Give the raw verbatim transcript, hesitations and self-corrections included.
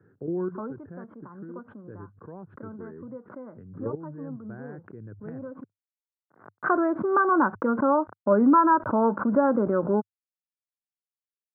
저희 집 전이 많이 죽었습니다. 그런데 도대체 기업하시는 분들 왜 이러시? 하루에 십만 원 아껴서 얼마나 더 부자 되려고